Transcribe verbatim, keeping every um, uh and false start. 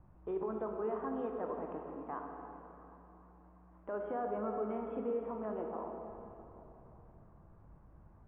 일본 정부에 항의했다고 밝혔습니다. 러시아 외무부는 십일 성명에서